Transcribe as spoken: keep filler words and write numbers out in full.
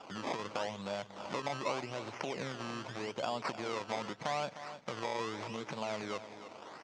Just sort of following there. But Monty already has a full interview with Alan Segura of Long DuPont, as well as Nathan Larry.